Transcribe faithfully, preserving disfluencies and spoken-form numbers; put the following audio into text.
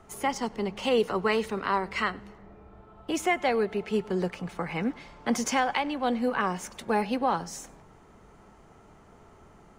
set up in a cave away from our camp. He said there would be people looking for him, and to tell anyone who asked where he was.